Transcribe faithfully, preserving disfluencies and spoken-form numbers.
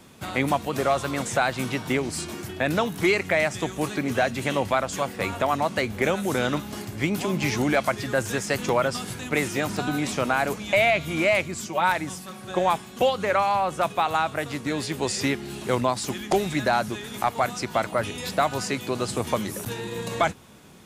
em uma poderosa mensagem de Deus. Não perca esta oportunidade de renovar a sua fé. Então anota aí, Grão Murano, vinte e um de julho, a partir das dezessete horas, presença do missionário R R Soares, com a poderosa palavra de Deus, e você é o nosso convidado a participar com a gente, tá? Você e toda a sua família.